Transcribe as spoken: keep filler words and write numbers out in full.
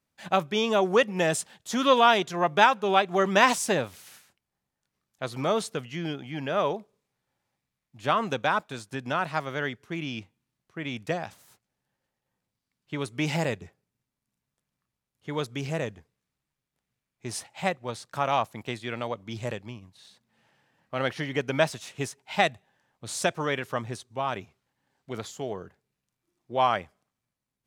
of being a witness to the light or about the light were massive. As most of you, you know, John the Baptist did not have a very pretty, pretty death. He was beheaded. He was beheaded. His head was cut off, in case you don't know what beheaded means. I want to make sure you get the message. His head was separated from his body with a sword. Why?